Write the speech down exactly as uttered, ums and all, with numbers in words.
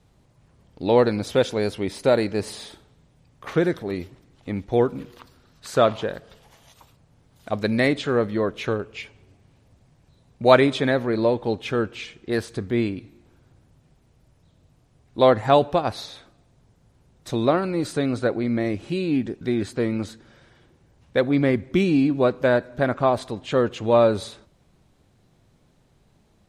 Lord, and especially as we study this critically important subject of the nature of your church, what each and every local church is to be, Lord, help us to learn these things, that we may heed these things, that we may be what that Pentecostal church was.